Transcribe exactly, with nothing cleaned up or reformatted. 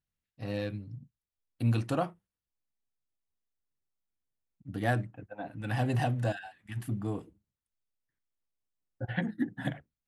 آم، انجلترا. بجد، ده انا ده انا هبد هبدا جيت في الجول.